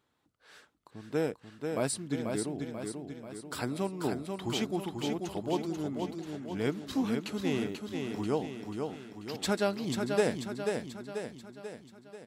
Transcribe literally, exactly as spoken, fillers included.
그런데, 그런데 말씀드린 네, 대로, 대로, 말씀드린 대로 간선로, 간선로 도시고속도로 접어드는, 접어드는 램프 한 켠에 보여, 보여, 주차장이, 주차장이 있는데, 있는데, 있는데, 있는데